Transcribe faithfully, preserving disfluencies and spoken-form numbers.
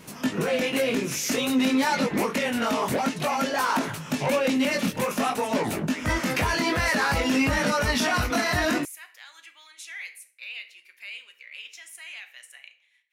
Ladies, sin diñado, ¿por qué no? Un dólar, hoy net, por favor. Calimera, el dinero del jardín. Accept eligible insurance, and you can pay with your H S A F S A.